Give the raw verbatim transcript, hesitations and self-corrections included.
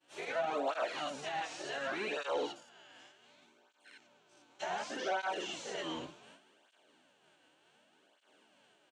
You're welcome back to the rebuild. That's the drive that you sit in.